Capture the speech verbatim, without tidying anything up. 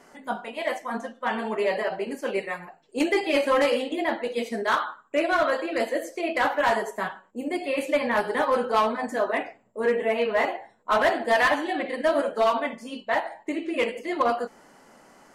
கம்பெனியை ரெஸ்பான்சிபிள் பண்ண முடியாது அப்படின்னு சொல்லிடுறாங்க. இந்த கேஸோட இந்தியன் அப்ளிகேஷன் தான் Premavathi versus state of Rajasthan. இந்த கேஸ்ல என்ன ஆகுதுன்னா, ஒரு கவர்மெண்ட் சர்வெண்ட், ஒரு டிரைவர், அவர் கராஜ்ல விட்டிருந்த ஒரு கவர்மெண்ட் ஜீப்பை திருப்பி எடுத்துட்டு ஒர்க்